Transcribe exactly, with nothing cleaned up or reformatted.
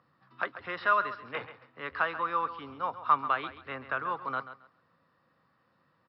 はい、弊社はですね、介護用品の販売、レンタルを行って